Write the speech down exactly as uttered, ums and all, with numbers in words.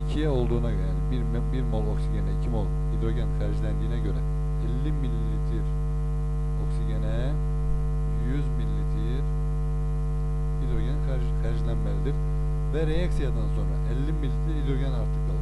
ikiye olduğuna göre, yani bir, bir mol oksijene iki mol hidrogen tercihlendiğine göre elli mililitre oksijene yüz mililitre hidrogen tercihlenmelidir ve reaksiyadan sonra elli mililitre hidrogen artık kalır.